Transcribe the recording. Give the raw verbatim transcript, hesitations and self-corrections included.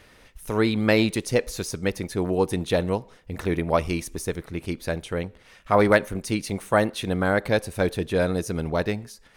Three major tips for submitting to awards in general, including why he specifically keeps entering. How he went from teaching French in America to photojournalism and weddings.